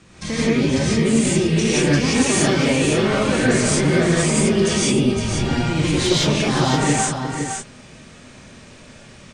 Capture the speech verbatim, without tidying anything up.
thirtieth receipt Sunday, first and the official cause.